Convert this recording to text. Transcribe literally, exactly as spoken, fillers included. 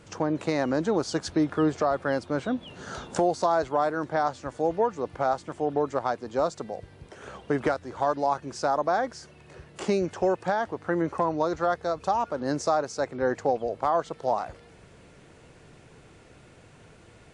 Twin cam engine with six-speed cruise drive transmission. Full-size rider and passenger floorboards, with the passenger floorboards are height adjustable. We've got the hard locking saddlebags, King Tour Pack with premium chrome luggage rack up top, and inside a secondary twelve volt power supply.